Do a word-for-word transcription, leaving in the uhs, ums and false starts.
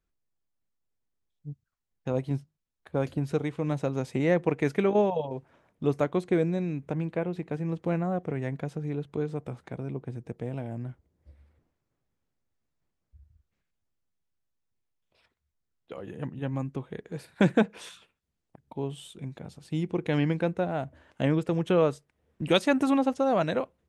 Cada quien, cada quien se rifa una salsa. Sí, eh, porque es que luego los tacos que venden también caros y casi no les pone nada, pero ya en casa sí les puedes atascar de lo que se te pegue la gana. Oye, ya, ya me antojé. Tacos en casa. Sí, porque a mí me encanta, a mí me gusta mucho. las- Yo hacía antes una salsa de habanero,